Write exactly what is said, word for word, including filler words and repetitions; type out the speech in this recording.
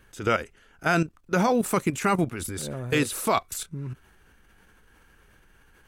today. And the whole fucking travel business yeah, is fucked. Mm.